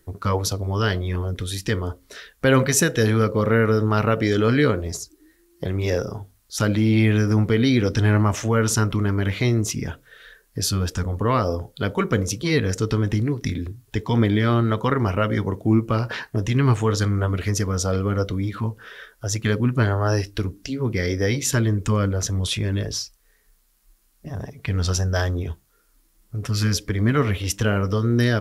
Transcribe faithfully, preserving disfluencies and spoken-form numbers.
no causa como daño en tu sistema. Pero aunque sea, te ayuda a correr más rápido de los leones. El miedo. Salir de un peligro, tener más fuerza ante una emergencia. Eso está comprobado. La culpa ni siquiera, es totalmente inútil. Te come el león, no corre más rápido por culpa, no tiene más fuerza en una emergencia para salvar a tu hijo. Así que la culpa es lo más destructivo que hay. De ahí salen todas las emociones que nos hacen daño. Entonces, primero registrar dónde